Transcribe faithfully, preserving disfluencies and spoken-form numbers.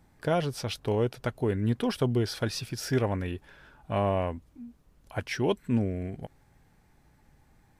кажется, что это такой не то чтобы сфальсифицированный э, отчет, ну,